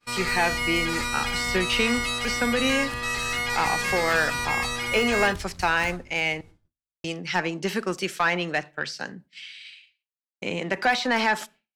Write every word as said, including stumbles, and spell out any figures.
You have been uh, searching for somebody uh, for uh, any length of time and been having difficulty finding that person. And the question I have